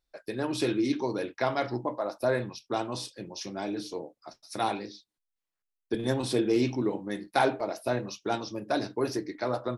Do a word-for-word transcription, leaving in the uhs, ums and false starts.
tenemos el vehículo del Kama Rupa para estar en los planos emocionales o astrales. Tenemos el vehículo mental para estar en los planos mentales. Acuérdense que cada plano